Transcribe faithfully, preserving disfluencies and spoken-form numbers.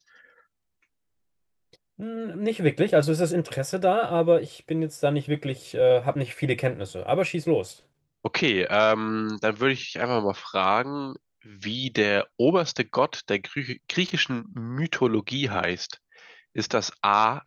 Hm, nicht wirklich. Also ist das Interesse da, aber ich bin jetzt da nicht wirklich, äh, habe nicht viele Kenntnisse. Aber schieß los. Okay, ähm, dann würde ich dich einfach mal fragen, wie der oberste Gott der Grieche- griechischen Mythologie heißt. Ist das A.